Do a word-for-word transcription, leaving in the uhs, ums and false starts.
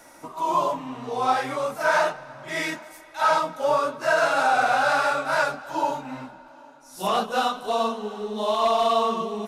ويثبت أقدامكم. صدق الله.